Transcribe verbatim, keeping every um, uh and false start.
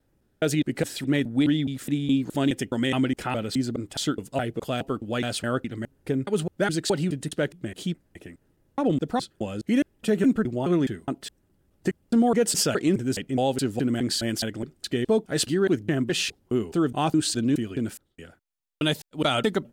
As he because made weary, funny, comedy comedy season and sort of type of clapper white ass American American. That was that was what he would expect to keep making. Problem the problem was he didn't take it pretty wildly to want to get more gets sucker into this involved in science landscape. I spear it with ambition. Ooh, through off the new feeling in the yeah. When I think about think